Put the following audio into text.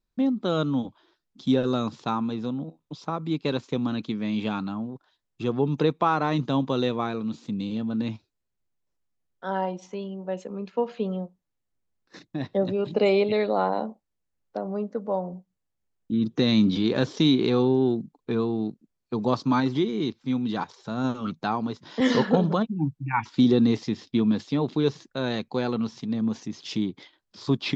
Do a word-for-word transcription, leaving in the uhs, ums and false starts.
comentando que ia lançar, mas eu não, não sabia que era semana que vem já, não. Já vou me preparar então para levar ela no cinema, né? Ai, sim, vai ser muito fofinho. Eu vi o trailer lá, tá muito bom. Entendi. Assim, eu, eu, eu gosto mais de filme de ação e tal, mas eu acompanho minha filha nesses filmes assim. Eu fui ass- eh, com ela no cinema assistir